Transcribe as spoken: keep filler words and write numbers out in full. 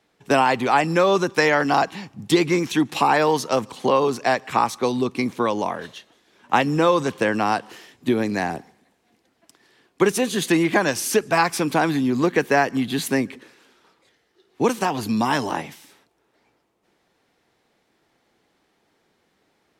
than I do. I know that they are not digging through piles of clothes at Costco looking for a large. I know that they're not doing that. But it's interesting, you kind of sit back sometimes and you look at that and you just think, what if that was my life?